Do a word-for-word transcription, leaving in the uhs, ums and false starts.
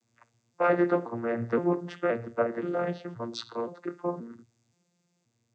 Beide Dokumente wurden später bei der Leiche von Scott gefunden.